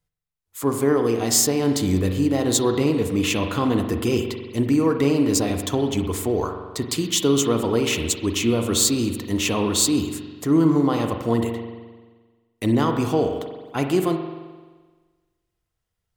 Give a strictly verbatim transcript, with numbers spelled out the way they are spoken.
For verily I say unto you that he that is ordained of me shall come in at the gate, and be ordained as I have told you before, to teach those revelations which you have received and shall receive, through him whom I have appointed. And now behold, I give unto